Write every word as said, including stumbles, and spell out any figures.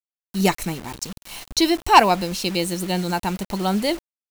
Jak najbardziej. Czy wyparłabym siebie ze względu na tamte poglądy?